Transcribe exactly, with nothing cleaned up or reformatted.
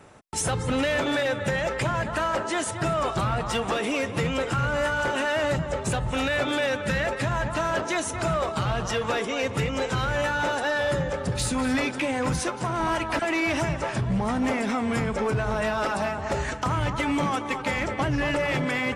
सपने में देखा था जिसको आज वही दिन आया है, सपने में देखा था जिसको आज वही दिन आया है। सूली के उस पार खड़ी है माँ ने हमें बुलाया है, आज मौत के पलड़े में